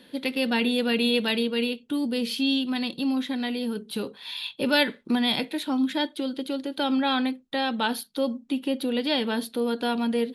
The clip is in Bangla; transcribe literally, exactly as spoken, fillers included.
সেটাকে বাড়িয়ে বাড়িয়ে বাড়িয়ে বাড়িয়ে একটু বেশি মানে ইমোশনালি হচ্ছ। এবার মানে একটা সংসার চলতে চলতে তো আমরা অনেকটা বাস্তব দিকে চলে যাই, বাস্তবতা আমাদের